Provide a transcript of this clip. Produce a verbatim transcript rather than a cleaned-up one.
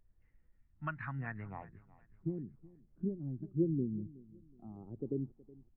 มันทำงานยังไงเช่นเครื่องอะไรสักเครื่องหนึ่งอาจจะเป็น